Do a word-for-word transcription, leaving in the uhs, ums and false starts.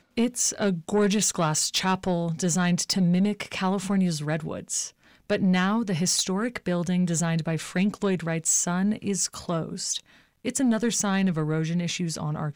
It's a gorgeous glass chapel designed to mimic California's redwoods. But now the historic building designed by Frank Lloyd Wright's son is closed. It's another sign of erosion issues on our